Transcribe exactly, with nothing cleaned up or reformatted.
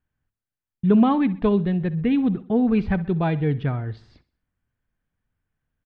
Lumawig told them that they would always have to buy their jars.